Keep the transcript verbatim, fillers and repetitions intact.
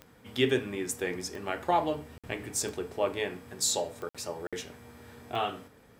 given these things in my problem and could simply plug in and solve for acceleration. Um,